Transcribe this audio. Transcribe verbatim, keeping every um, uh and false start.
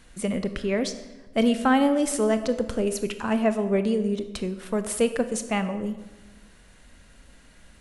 and it appears that he finally selected the place which I have already alluded to for the sake of his family.